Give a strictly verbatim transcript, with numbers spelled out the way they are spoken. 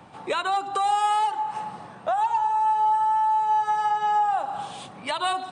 Ya doktor! Aa! Ya doktor!